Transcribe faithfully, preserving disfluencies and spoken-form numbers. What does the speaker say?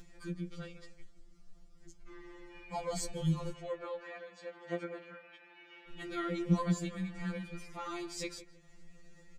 could be played. Almost fully all the four bell patterns have never been heard. And there are enormously many patterns with five, six,